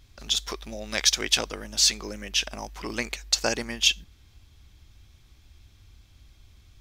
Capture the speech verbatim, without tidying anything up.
and just put them all next to each other in a single image, and I'll put a link to that image